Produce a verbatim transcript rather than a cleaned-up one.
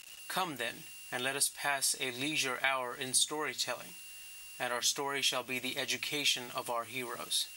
Come then, and let us pass a leisure hour in storytelling, and our story shall be the education of our heroes.